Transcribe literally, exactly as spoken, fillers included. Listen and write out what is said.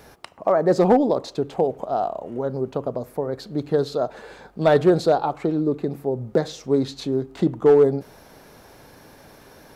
All right, there's a whole lot to talk uh, when we talk about Forex, because uh, Nigerians are actually looking for best ways to keep going.